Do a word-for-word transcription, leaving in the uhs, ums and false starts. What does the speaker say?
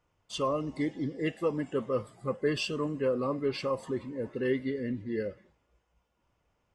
Zahlen geht in etwa mit der Verbesserung der landwirtschaftlichen Erträge einher.